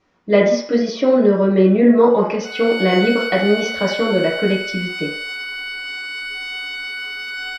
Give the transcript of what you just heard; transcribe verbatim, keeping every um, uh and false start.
La disposition ne remet nullement en question la libre administration de la collectivité.